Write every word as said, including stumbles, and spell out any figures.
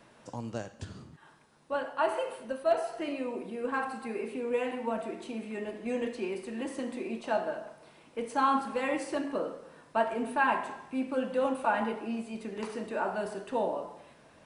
on that? Well, I think the first thing you, you have to do if you really want to achieve uni unity is to listen to each other. It sounds very simple, but in fact, people don't find it easy to listen to others at all.